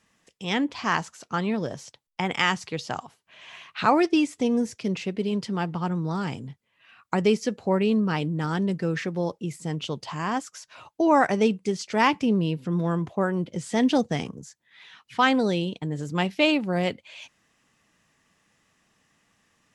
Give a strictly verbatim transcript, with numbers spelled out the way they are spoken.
and tasks on your list and ask yourself, how are these things contributing to my bottom line? Are they supporting my non-negotiable essential tasks, or are they distracting me from more important essential things? Finally, and this is my favorite,